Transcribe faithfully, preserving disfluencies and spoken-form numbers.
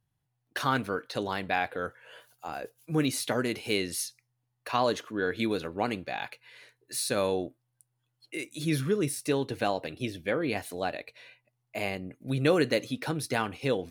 convert to linebacker. Uh, when he started his college career, he was a running back. So he's really still developing. He's very athletic. And we noted that he comes downhill